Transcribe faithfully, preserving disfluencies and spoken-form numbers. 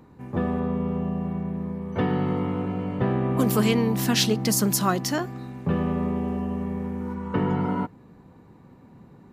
Und wohin verschlägt es uns heute?